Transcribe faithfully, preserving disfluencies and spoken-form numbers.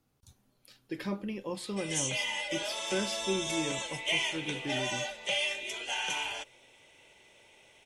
The company also announced its first full year of profitability.